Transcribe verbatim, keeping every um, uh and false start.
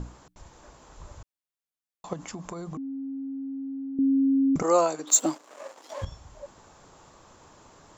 Хочу поиграть. Нравится.